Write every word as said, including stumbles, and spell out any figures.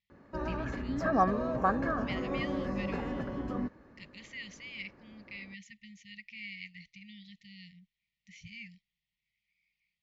O sea, van, van a- Me da miedo, pero capaz sea así. Es como que me hace pensar que el destino ya está decidido.